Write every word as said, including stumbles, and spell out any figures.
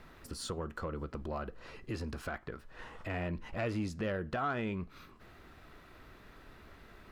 the sword coated with the blood isn't effective. And as he's there dying,